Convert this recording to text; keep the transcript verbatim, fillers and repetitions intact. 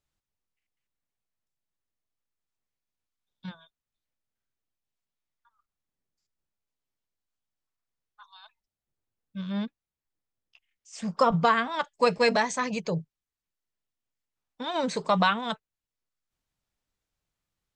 Hmm. Mm-mm. Suka banget kue-kue basah gitu. Hmm, suka banget.